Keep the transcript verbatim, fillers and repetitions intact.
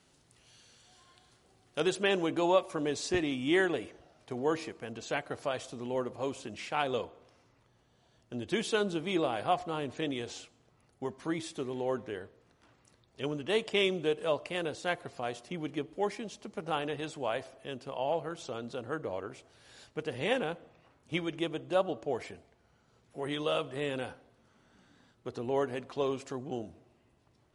Now this man would go up from his city yearly to worship and to sacrifice to the Lord of hosts in Shiloh. And the two sons of Eli, Hophni and Phinehas, were priests to the Lord there. And when the day came that Elkanah sacrificed, he would give portions to Peninnah his wife and to all her sons and her daughters. But to Hannah he would give a double portion, for he loved Hannah. But the Lord had closed her womb.